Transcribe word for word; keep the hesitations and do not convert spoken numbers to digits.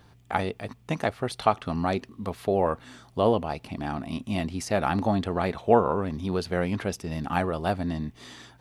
I, I think I first talked to him right before Lullaby came out, and he said, I'm going to write horror, and he was very interested in Ira Levin and